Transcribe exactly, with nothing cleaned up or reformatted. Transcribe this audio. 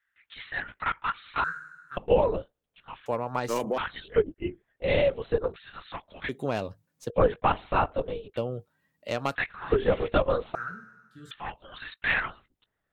que serve para passar a bola de uma forma mais fácil. É, você não precisa só correr com ela, você pode passar também. Então, é uma tecnologia muito avançada que os Falcons esperam